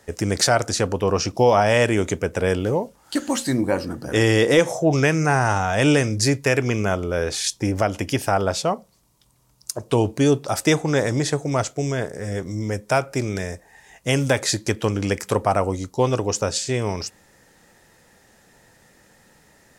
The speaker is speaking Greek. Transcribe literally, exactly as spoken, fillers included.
την εξάρτηση από το ρωσικό αέριο και πετρέλαιο. Και πώς την βγάζουν πέρα? Ε, έχουν ένα ελ εν τζι terminal στη Βαλτική θάλασσα, το οποίο αυτοί έχουν, εμείς έχουμε ας πούμε μετά την ένταξη και των ηλεκτροπαραγωγικών εργοστασίων